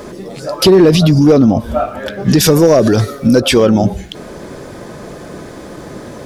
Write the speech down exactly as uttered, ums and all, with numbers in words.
Quel est l'avis du Gouvernement ? Défavorable, naturellement.